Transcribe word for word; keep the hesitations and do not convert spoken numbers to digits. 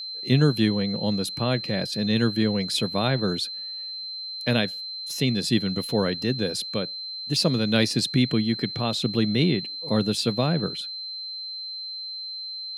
interviewing on this podcast and interviewing survivors, and I've seen this even before I did this, but they're some of the nicest people you could possibly meet are the survivors.